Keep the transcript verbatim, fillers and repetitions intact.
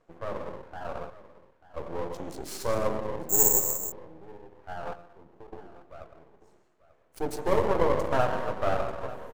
Lord Jesus, Son, and Lord, power, and glory. So today we're going to talk about